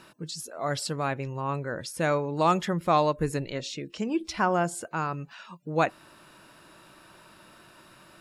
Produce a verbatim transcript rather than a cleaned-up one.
which is, are surviving longer. So long-term follow-up is an issue. Can you tell us um, what